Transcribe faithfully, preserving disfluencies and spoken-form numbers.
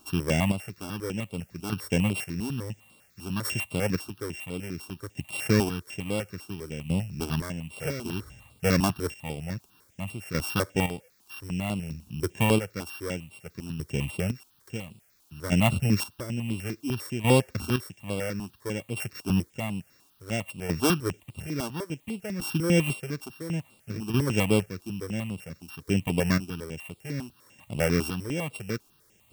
כי זה היה מה שקרה באמת, הנקודה הצטיינות של יוני, זה מה שקרה בשוק הישראלי, בשוק התקשורת, שלא היה קשור אלינו, ברמה הממשלתית, ברמת רפורמות, משהו שעשה פה צונאמי בכל התעשייה של הקומוניקיישן, כן, ואנחנו השפענו מזה ישירות אחרי שכבר ראינו את כל העסק שאתה מוקם רץ ועובד, ותתחיל לעבוד, ופתאום השינוי הזה שלא צפנו, אנחנו מדברים על זה הרבה פרקים בינינו, שאנחנו שופעים פה במנגל על עסקים, אבל יזמויות שבית